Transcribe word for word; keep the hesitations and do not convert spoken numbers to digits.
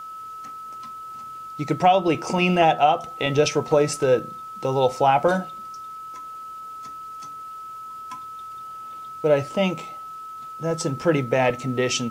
You could probably clean that up and just replace the, the little flapper. But I think that's in pretty bad condition.